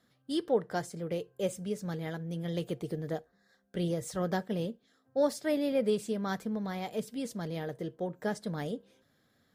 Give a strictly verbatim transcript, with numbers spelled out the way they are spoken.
ഈ പോഡ്കാസ്റ്റിലൂടെ S B S Malayalam നിങ്ങളിലേക്ക് എത്തിക്കുന്നത്. പ്രിയ ശ്രോതാക്കളെ, ഓസ്ട്രേലിയയിലെ ദേശീയ മാധ്യമമായ എസ് ബി എസ് മലയാളത്തിൽ പോഡ്കാസ്റ്റുമായി